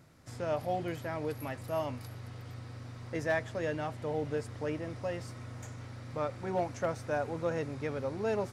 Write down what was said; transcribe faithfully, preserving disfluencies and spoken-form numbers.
Uh, holders down with my thumb is actually enough to hold this plate in place, but we won't trust that. We'll go ahead and give it a little